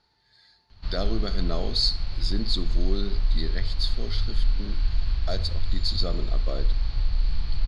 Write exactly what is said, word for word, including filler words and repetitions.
Darüber hinaus sind sowohl die Rechtsvorschriften als auch die Zusammenarbeit